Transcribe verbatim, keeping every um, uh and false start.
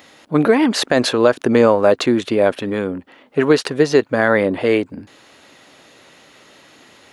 When Graham Spencer left the mill that Tuesday afternoon, it was to visit Marion Hayden.